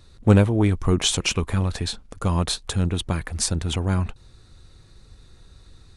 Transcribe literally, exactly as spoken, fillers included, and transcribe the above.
Whenever we approached such localities, the guards turned us back and sent us around.